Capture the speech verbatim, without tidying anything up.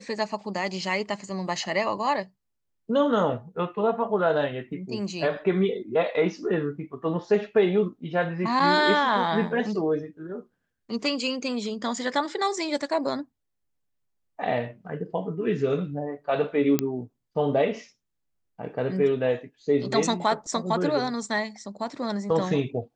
fez a faculdade já e tá fazendo um bacharel agora? Não, não, eu tô na faculdade ainda, tipo, é Entendi. porque me, é, é isso mesmo, tipo, eu tô no sexto período e já desistiu esse tipo de Ah, en- pessoas, entendeu? entendi, entendi. Então você já tá no finalzinho, já tá acabando. É, ainda falta dois anos, né? Cada período são dez, aí cada Ent- período é tipo seis Então são meses, então quatro, são falta quatro dois anos. anos, né? São quatro anos, São então. cinco.